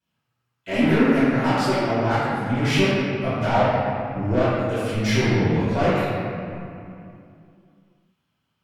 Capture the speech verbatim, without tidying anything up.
anger and perhaps like a lack of leadership about what the future will look like.